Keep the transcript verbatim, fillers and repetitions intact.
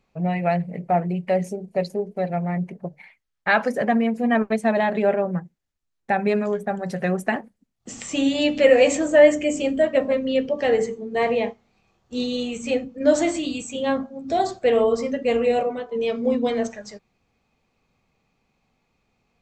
No, igual, el Pablito es súper, súper romántico. Ah, pues también fue una vez a ver a Río Roma. También me gusta mucho. ¿Te gusta? Sí, pero eso, sabes que siento que fue en mi época de secundaria. Y sien- no sé si sigan juntos, pero siento que Río Roma tenía muy buenas canciones.